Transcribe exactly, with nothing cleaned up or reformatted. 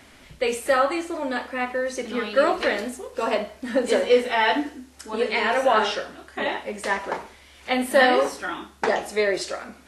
They sell these little nutcrackers. If your girlfriends, go ahead. is, is add? What you add a washer. Okay. Yeah, exactly. And so that is strong. Yeah, it's very strong.